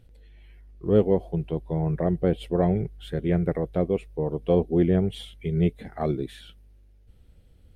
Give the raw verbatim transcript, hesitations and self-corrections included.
Luego, junto con Rampage Brown, serían derrotados por Doug Williams y Nick Aldis.